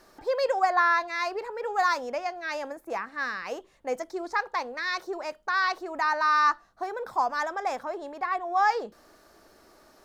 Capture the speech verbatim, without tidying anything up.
พี่ไม่ดูเวลาไงพี่ทำไม่ดูเวลาอย่างนี้ได้ยังไงอะมันเสียหายไหนจะคิวช่างแต่งหน้าคิวเอ็กต้าคิวดาราเฮ้ยมันขอมาแล้วมาเลทเขาอย่างนี้ไม่ได้นะเว้ย